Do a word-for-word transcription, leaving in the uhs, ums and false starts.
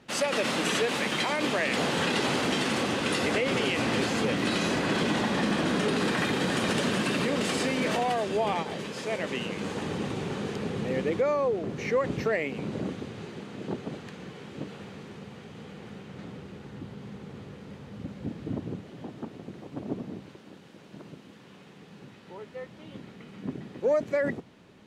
Southern Pacific, Conrail, Canadian Pacific, U C R Y, Centerbeam. There they go, short train. four thirteen. four thirteen.